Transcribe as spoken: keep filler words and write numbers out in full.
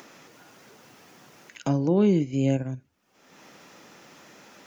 алоэ вера